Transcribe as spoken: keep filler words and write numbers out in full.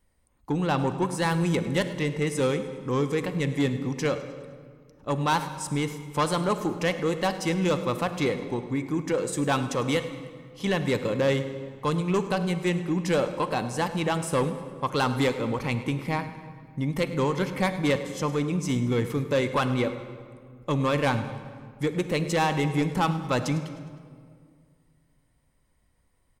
cũng là một quốc gia nguy hiểm nhất trên thế giới đối với các nhân viên cứu trợ. Ông Matt Smith, phó giám đốc phụ trách đối tác chiến lược và phát triển của Quỹ cứu trợ Sudan cho biết, khi làm việc ở đây, có những lúc các nhân viên cứu trợ có cảm giác như đang sống hoặc làm việc ở một hành tinh khác, những thách đố rất khác biệt so với những gì người phương Tây quan niệm. Ông nói rằng, việc Đức Thánh Cha đến viếng thăm và chứng